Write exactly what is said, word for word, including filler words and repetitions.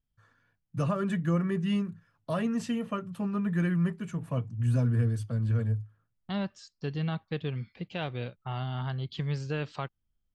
Daha önce görmediğin aynı şeyin farklı tonlarını görebilmek de çok farklı, güzel bir heves bence hani. Evet, dediğine hak veriyorum. Peki abi, aa, hani ikimiz de farklı